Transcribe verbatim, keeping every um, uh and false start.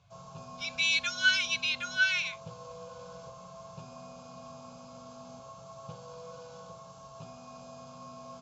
ยินดีด้วยยินดีด้วย